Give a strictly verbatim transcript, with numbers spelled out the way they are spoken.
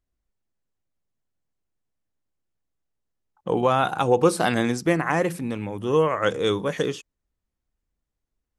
هو هو بص، انا نسبيا عارف ان الموضوع آه، وحش.